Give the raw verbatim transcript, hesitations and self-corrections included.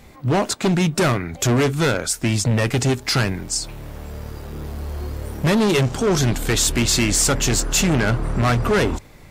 What can be done to reverse these negative trends? Many important fish species such as tuna migrate.